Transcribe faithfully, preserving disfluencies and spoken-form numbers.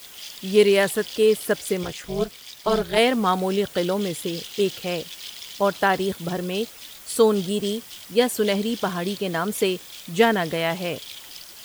ये रियासत के सबसे मशहूर और गैर मामूली किलों में से एक है और तारीख़ भर में सोनगिरी या सुनहरी पहाड़ी के नाम से जाना गया है।